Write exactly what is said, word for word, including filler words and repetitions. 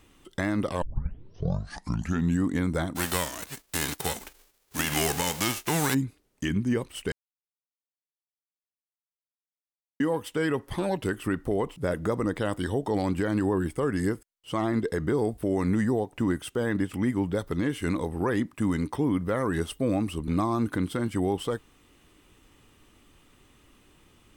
And our continue in that regard, end quote. Read more about this story in the Upstate. New York State of Politics reports that Governor Kathy Hochul on January thirtieth signed a bill for New York to expand its legal definition of rape to include various forms of non-consensual sex.